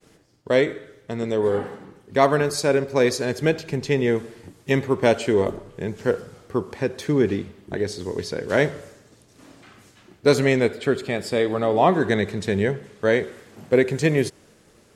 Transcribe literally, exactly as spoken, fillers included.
right? And then there were governance set in place, and it's meant to continue in perpetua, in per- perpetuity, I guess is what we say, right? Doesn't mean that the church can't say we're no longer going to continue, right? But it continues